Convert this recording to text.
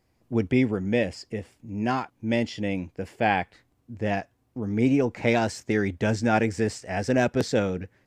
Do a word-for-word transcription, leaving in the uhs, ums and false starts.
would be remiss if not mentioning the fact that Remedial Chaos Theory does not exist as an episode.